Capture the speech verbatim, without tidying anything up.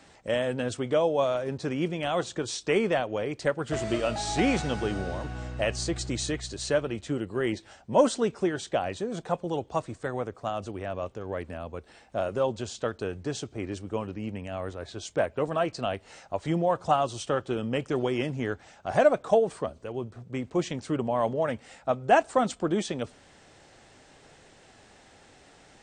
And as we go uh, into the evening hours, it's going to stay that way. Temperatures will be unseasonably warm at sixty-six to seventy-two degrees. Mostly clear skies. There's a couple little puffy fair weather clouds that we have out there right now, but uh, they'll just start to dissipate as we go into the evening hours, I suspect. Overnight tonight, a few more clouds will start to make their way in here ahead of a cold front that will be pushing through tomorrow morning. Uh, that front's producing a